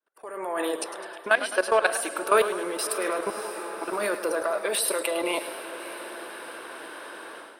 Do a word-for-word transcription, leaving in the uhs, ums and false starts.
hormoonid. Naiste soolestiku toimimist võivad mõjutada ka östrogeeni